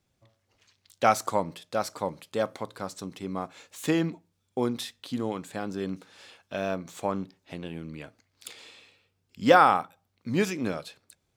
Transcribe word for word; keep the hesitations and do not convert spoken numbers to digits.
Das kommt, das kommt. Der Podcast zum Thema Film und Kino und Fernsehen ähm, von Henry und mir. Ja, Music Nerd.